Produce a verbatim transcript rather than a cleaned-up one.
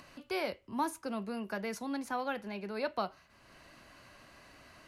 でマスクの文化でそんなに騒がれてないけど、やっぱ